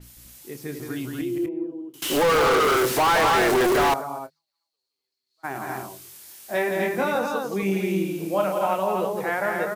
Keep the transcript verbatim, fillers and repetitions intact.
is his revealed word, Bible with God found. And because we want to follow the pattern